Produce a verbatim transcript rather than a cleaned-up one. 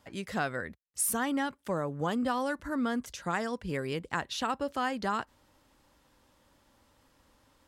You covered. Sign up for a one dollar per month trial period at Shopify dot com.